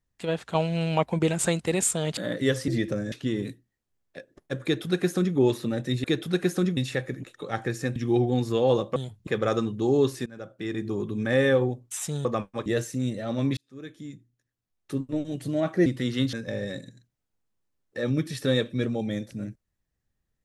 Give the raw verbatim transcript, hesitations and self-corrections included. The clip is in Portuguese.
Que vai ficar um- uma combinação interessante. É, e assim dita, né? Acho que é, é porque tudo é questão de gosto, né? Tem gente que é tudo é questão de gente que acre- que acrescenta de gorgonzola, pra- Sim, quebrada no doce, né? Da pera e do, do mel. sim, Pra dar uma- E assim, é uma mistura que tu não, tu não acredita. Tem gente. É, é muito estranho a primeiro momento, né?